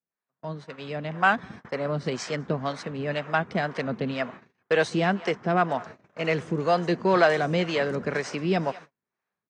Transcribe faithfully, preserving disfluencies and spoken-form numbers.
once millones más, tenemos seiscientos once millones más que antes no teníamos. Pero si antes estábamos en el furgón de cola de la media de lo que recibíamos